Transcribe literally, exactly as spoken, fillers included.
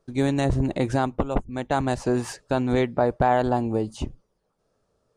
is given as an example of meta-message conveyed by paralanguage.